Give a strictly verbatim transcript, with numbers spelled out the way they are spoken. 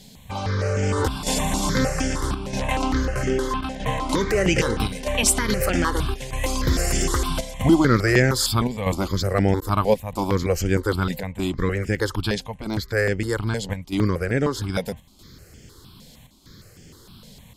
Cope Alicante. Estar informado. Muy buenos días, saludos de José Ramón Zaragoza a todos los oyentes de Alicante y provincia que escucháis Cope en este viernes veintiuno de enero. Enseguida te...